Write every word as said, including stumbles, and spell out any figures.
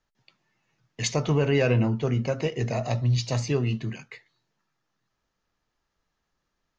Estatu berriaren autoritate eta administrazio egiturak.